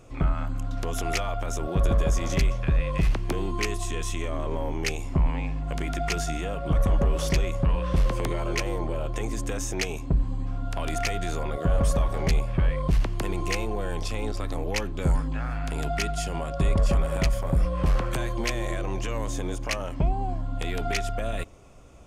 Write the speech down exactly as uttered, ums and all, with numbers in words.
Nah. Roll some Zop, pass the wood to Desi G. New bitch, yeah, she all on me. I beat the pussy up like I'm Bruce Lee. Forgot her name, but I think it's Destiny. All these pages on the ground stalking me. In the game wearing chains like I'm worked done. And your bitch on my dick tryna have fun. Pac-Man, Adam Jones in his prime. Hey, your bitch bad.